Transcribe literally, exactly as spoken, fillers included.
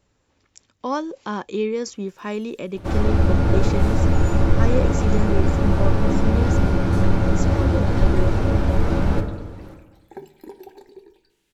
All are areas with highly alkaline populations, higher accident rates involving seniors and smaller populations.